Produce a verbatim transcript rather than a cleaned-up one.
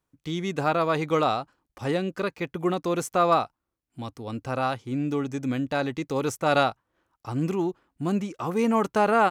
TV ಧಾರಾವಾಹಿಗೊಳ ಭಯಂಕ್ರ ಕೆಟ್ಗುಣಾ ತೋರಸ್ತಾವ ಮತ್ ಒಂಥರಾ ಹಿಂದುಳ್ದಿದ್ mentality ತೋರಸ್ತಾರ, ಅಂದ್ರೂ ಮಂದಿ ಅವೇ ನೋಡ್ತಾರ.